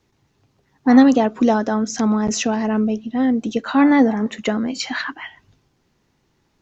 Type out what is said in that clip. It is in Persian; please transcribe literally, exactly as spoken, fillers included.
منم اگر پول آدامسامو از شوهرم بگیرم دیگه کار ندارم تو جامعه چه خبره.